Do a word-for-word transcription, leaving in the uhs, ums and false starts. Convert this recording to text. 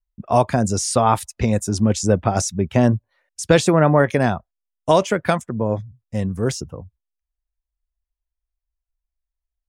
all kinds of soft pants as much as I possibly can, especially when I'm working out. Ultra comfortable and versatile.